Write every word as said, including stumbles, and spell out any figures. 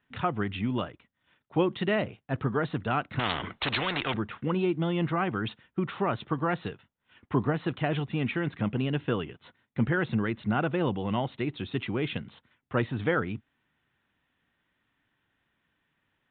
coverage you like. Quote today at Progressive dot com to join the over twenty-eight million drivers who trust Progressive. Progressive Casualty Insurance Company and Affiliates. Comparison rates not available in all states or situations. Prices vary.